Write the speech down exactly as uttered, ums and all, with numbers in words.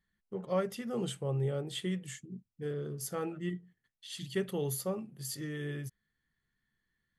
Yok, I T danışmanlığı yani şeyi düşün. Ee, sen bir şirket olsan